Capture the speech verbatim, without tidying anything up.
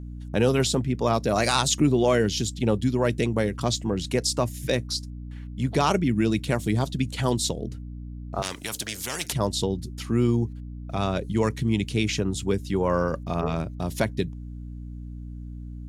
I know there's some people out there like, ah, screw the lawyers, just, you know, do the right thing by your customers, get stuff fixed. You got to be really careful. You have to be counseled. Um, you have to be very counseled through uh, your communications with your uh, affected